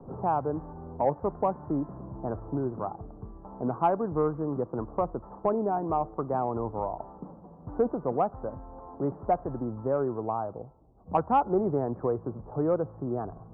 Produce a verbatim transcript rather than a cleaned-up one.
cabin, ultra plush seats, and a smooth ride. And the hybrid version gets an impressive twenty-nine miles per gallon overall. Since it's a Lexus, we expect it to be very reliable. Our top minivan choice is the Toyota Sienna.